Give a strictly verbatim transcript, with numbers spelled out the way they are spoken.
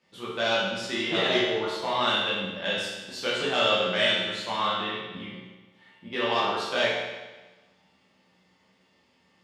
with that and see how Yeah. people respond and as especially how the other bands respond, it you you get a lot of respect.